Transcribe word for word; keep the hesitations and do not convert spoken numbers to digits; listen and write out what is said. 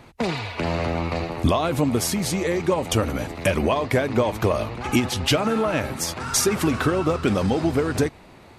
Live from the C C A Golf Tournament at Wildcat Golf Club, it's John and Lance, safely curled up in the Mobile Veritex